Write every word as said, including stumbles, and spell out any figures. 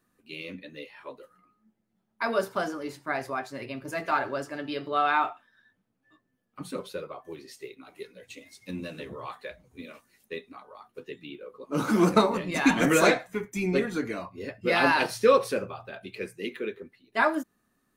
game, and they held their own. I was pleasantly surprised watching that game because I thought it was going to be a blowout. I'm so upset about Boise State not getting their chance, and then they rocked it. You know, they not rocked, but they beat Oklahoma. Oklahoma, yeah, yeah. Remember that? Like fifteen like, years ago. Yeah, but yeah. I'm, I'm still upset about that because they could have competed. That was